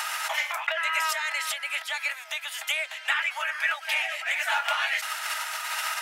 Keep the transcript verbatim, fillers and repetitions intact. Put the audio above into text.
Niggas trying this shit, niggas jacking if niggas was dead, Naughty would've been okay. Niggas are blind.